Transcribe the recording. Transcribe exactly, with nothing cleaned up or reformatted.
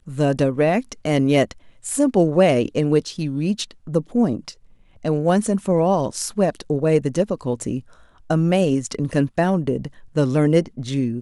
the direct and yet simple way in which he reached the point and once and for all swept away the difficulty amazed and confounded the learned Jew.